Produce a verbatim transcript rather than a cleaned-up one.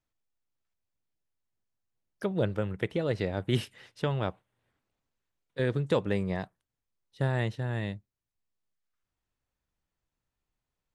ก็เหมือนเหมือนไปเที่ยวเฉยๆครับพี่ช่วงแบบเออเพิ่งจบอะไรอย่างเงี้ยใช่ใช่